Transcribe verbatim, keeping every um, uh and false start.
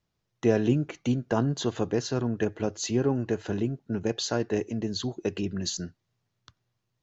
Der Link dient dann zur Verbesserung der Platzierung der verlinkten Webseite in den Suchergebnissen.